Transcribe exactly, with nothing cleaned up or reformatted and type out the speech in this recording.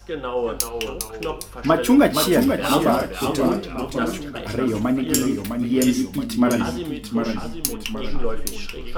Genau, genau, genau. Machunga chia, machunga chia, Reo, meine Reo, meine Jens, Maran, Maran, gegenläufig schräg.